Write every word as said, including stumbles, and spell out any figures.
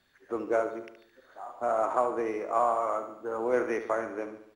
Benghazi, uh, how they are, the, where they find them.